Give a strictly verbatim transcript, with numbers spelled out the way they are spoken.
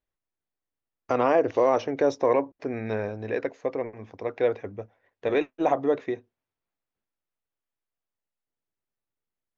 انا عارف، اه عشان كده استغربت ان ان لقيتك في فتره من الفترات كده بتحبها. طب ايه اللي حببك فيها؟